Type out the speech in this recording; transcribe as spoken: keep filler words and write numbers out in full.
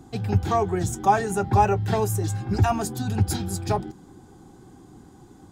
Making progress. God is a God of process. Me, I'm a student to this drop.